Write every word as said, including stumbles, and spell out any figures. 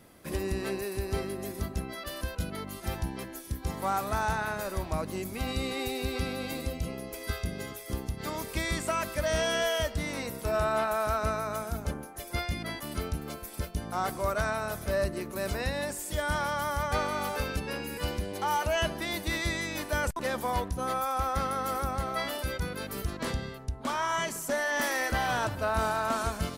Falaram mal de mim, tu quis acreditar. Agora pede clemência, arrependidas quer voltar. Mas será tarde